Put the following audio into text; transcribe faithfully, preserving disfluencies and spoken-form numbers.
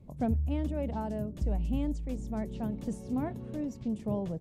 From Android Auto to a hands-free smart trunk to smart cruise control with